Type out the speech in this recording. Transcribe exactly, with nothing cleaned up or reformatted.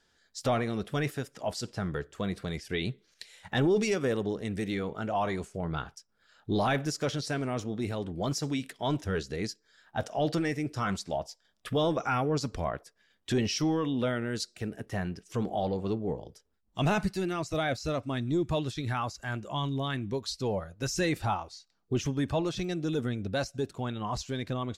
starting on the twenty-fifth of September twenty twenty-three, and will be available in video and audio format. Live discussion seminars will be held once a week on Thursdays at alternating time slots, twelve hours apart, to ensure learners can attend from all over the world. I'm happy to announce that I have set up my new publishing house and online bookstore, The Safe House, which will be publishing and delivering the best Bitcoin and Austrian economics